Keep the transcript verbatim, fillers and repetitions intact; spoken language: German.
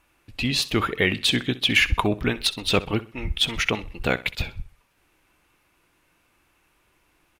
Dies durch Eilzüge zwischen Koblenz und Saarbrücken zum Stundentakt.